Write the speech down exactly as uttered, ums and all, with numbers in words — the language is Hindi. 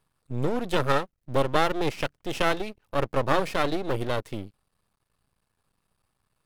नूरजहां दरबार में शक्तिशाली और प्रभावशाली महिला थी।